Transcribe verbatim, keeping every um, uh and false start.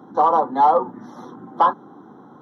I don't know.